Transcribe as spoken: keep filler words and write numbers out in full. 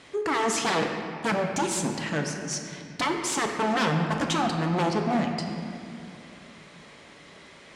You girls here in decent houses don't set the men but the gentlemen late at night.